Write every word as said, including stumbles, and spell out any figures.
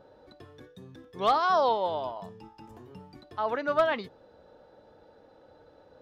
わお、あ、俺の罠に